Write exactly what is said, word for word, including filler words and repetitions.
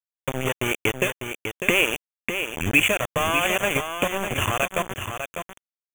विषरसायनयुक्तं धारकं धारकं